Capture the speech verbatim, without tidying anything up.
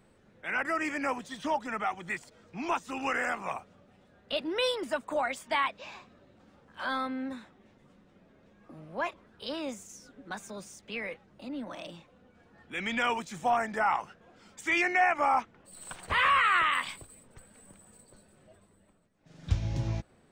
And I don't even know what you're talking about with this muscle whatever. It means, of course, that... Um... What is muscle spirit, anyway? Let me know what you find out. See you never! Ah!